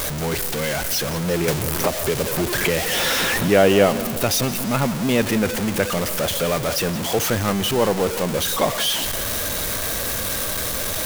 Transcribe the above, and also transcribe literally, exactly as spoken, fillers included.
voittoja, se on neljä tappiota putkeen. Ja, ja tässä nyt vähän mietin, että mitä kannattaisi pelata. Siellä Hoffenheimin suoravoitto on taas kaksi.